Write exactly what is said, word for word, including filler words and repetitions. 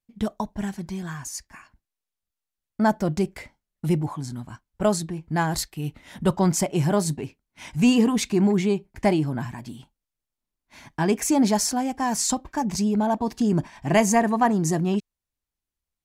doopravdy láska. Na to Dick vybuchl znova. Prosby, nářky, dokonce i hrozby. Výhrušky muži, který ho nahradí. Alix jen žasla, jaká sopka dřímala pod tím rezervovaným zevnějším